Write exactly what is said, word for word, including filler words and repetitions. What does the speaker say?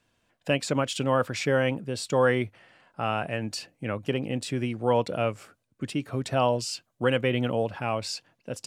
Thanks so much to Nora for sharing this story uh, and, you know, getting into the world of boutique hotels, renovating an old house. That's